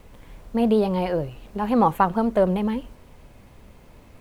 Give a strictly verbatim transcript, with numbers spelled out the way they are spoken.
ไม่ดียังไงเอ่ยเล่าให้หมอฟังเพิ่มเติมได้ไหม